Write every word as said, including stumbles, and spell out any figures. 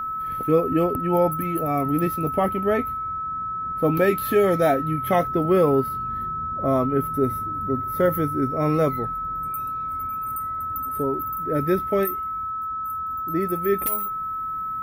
You'll, you'll, you will be uh, releasing the parking brake. So make sure that you chock the wheels um, if the, the surface is unlevel. So at this point, leave the vehicle